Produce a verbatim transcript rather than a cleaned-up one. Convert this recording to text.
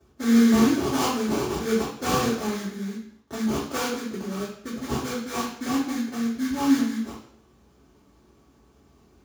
When the man traveled with very angry and scolded the dwarf because he had lost more than ten companions.